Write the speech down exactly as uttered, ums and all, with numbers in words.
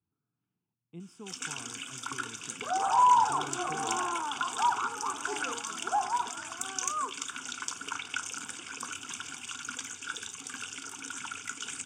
Insofar as there is a